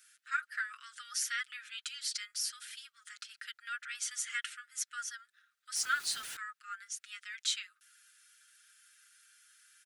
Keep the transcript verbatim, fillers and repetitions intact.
Parker, although sadly reduced and so feeble that he could not raise his head from his bosom, was not so far gone as the other two.